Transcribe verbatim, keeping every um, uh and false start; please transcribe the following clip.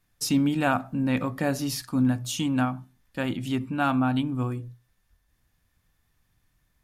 Simila ne okazis kun la ĉina kaj vjetnama lingvoj.